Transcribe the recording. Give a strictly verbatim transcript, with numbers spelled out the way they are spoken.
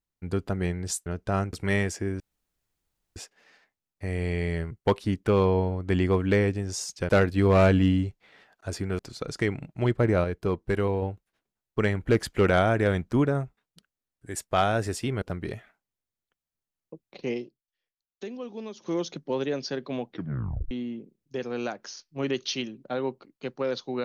también este, tantos meses. Eh, un poquito de League of Legends, Stardew Valley, así unos, tú sabes que muy variado de todo, pero por ejemplo explorar y aventura, espadas y así me también. Ok. Tengo algunos juegos que podrían ser como que muy de relax, muy de chill, algo que que puedes jugar